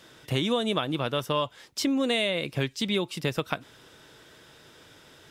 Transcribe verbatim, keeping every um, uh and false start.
대의원이 많이 받아서 친문의 결집이 혹시 돼서 가...